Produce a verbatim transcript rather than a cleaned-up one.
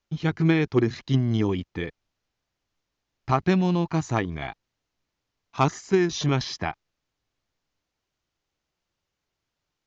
ひゃくメートル付近において建物火災が発生しました。